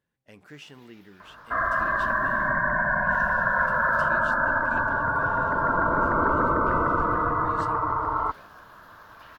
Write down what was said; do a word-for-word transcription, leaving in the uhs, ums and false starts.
and Christian leaders and teaching them how to teach the people of God the will of God using the Word of God.